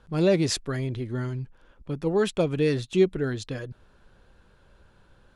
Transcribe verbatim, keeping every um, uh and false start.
My leg is sprained, he groaned. But the worst of it is, Jupiter is dead.